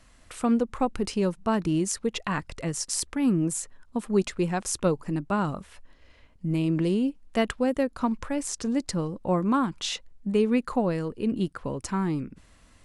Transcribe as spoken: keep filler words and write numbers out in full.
from the property of bodies which act as springs, of which we have spoken above, namely, that whether compressed little or much, they recoil in equal time.